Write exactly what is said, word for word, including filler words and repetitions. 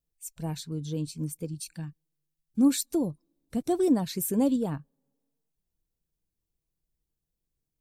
— спрашивают женщины старичка. «Ну что, каковы наши сыновья?»